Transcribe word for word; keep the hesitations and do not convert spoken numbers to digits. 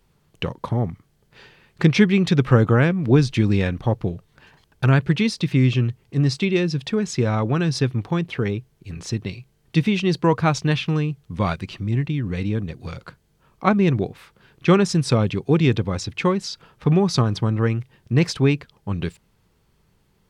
dot com. Contributing to the program was Julianne Popple, and I produced Diffusion in the studios of two S E R one oh seven point three in Sydney. Diffusion is broadcast nationally via the Community Radio Network. I'm Ian Wolfe. Join us inside your audio device of choice for more science wondering next week on Diffusion.